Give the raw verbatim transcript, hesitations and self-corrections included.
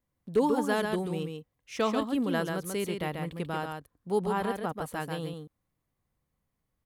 دو ہزار دو میں شوہر کی ملازمت سے ریٹائرمنٹ کے بعد وہ بھارت واپس آگئیں۔